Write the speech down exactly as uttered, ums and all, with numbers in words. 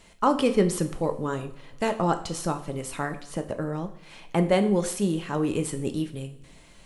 "I'll give him some port wine. That ought to soften his heart," said the Earl, "and then we'll see how he is in the evening."